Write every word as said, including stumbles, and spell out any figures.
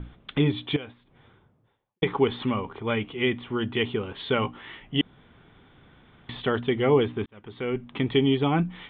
is just thick with smoke. Like, it's ridiculous. So you start to go as this episode continues on,